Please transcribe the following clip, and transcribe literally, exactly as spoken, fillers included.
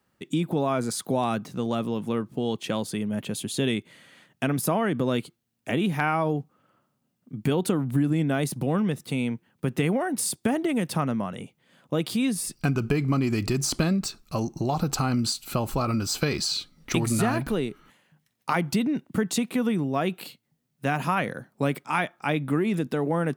equalize a squad to the level of Liverpool, Chelsea, and Manchester City. And I'm sorry, but like Eddie Howe built a really nice Bournemouth team, but they weren't spending a ton of money. Like he's and the big money they did spend a lot of times fell flat on his face. Jordan exactly. Hyde. I didn't particularly like that hire. Like I, I agree that there weren't a